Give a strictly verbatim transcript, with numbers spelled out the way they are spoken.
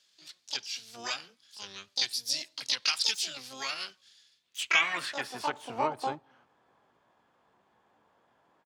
que tu vois, que tu dis, OK, parce que tu le vois, tu penses que c'est ça que tu veux, tu sais.